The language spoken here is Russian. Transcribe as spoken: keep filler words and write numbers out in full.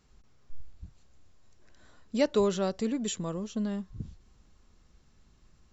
я тоже а ты любишь мороженое